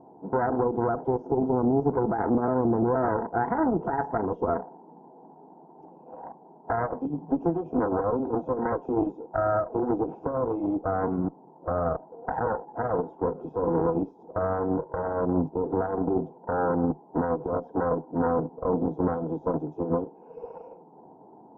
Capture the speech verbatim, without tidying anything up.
Broadway director staging a musical about Marilyn Monroe. Uh, how are you cast on the show? Uh, the, the traditional way, in so much as uh, it was a fairly um, uh, hard script, to say the least, um, and it landed on my desk. My, my agency manager sent it to me.